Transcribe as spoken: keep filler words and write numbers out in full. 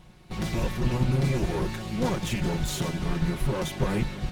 Buffalo, New York. Watch it on Sunburn Your Frostbite.